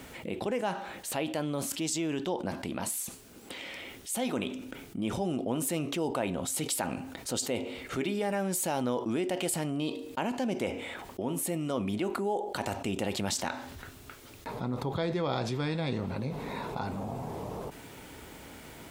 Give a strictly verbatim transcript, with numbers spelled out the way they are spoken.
これが最短のスケジュールとなっています。最後に日本温泉協会の関さん、そしてフリーアナウンサーの上竹さんに改めて温泉の魅力を語っていただきました。あの都会では味わえないようなね、あの